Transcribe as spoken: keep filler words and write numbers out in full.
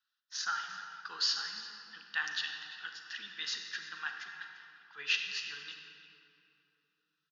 Sine, cosine and tangent are the three basic trigonometric equations you'll need.